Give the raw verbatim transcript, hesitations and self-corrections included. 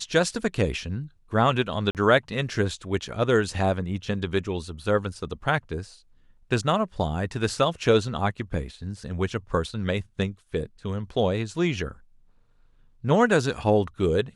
justification, grounded on the direct interest which others have in each individual's observance of the practice, does not apply to the self-chosen occupations in which a person may think fit to employ his leisure. Nor does it hold good